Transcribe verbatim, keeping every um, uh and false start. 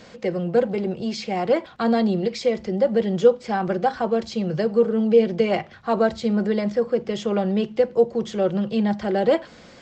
Mektebin bir bilim işgäri anonimlik şertinde birinji oktýabrda habarçymyza gurrun berdi. Habarçymyz bilen söhbetdeş olan mektep okuwçylarynyň enatalary